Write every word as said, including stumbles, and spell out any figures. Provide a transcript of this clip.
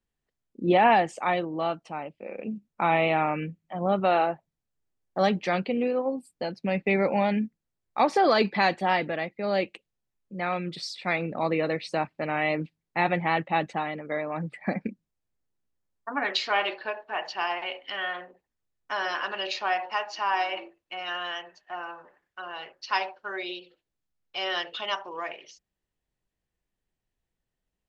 Yes, I love Thai food. I um I love uh I like drunken noodles. That's my favorite one. I also like pad Thai, but I feel like now I'm just trying all the other stuff and I've I haven't had pad Thai in a very long time. I'm gonna try to cook pad thai, and uh, I'm gonna try pad thai and um, uh, Thai curry and pineapple rice.